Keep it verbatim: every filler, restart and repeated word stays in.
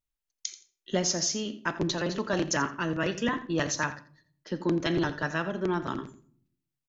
L'assassí aconsegueix localitzar el vehicle i el sac, que contenia el cadàver d'una dona.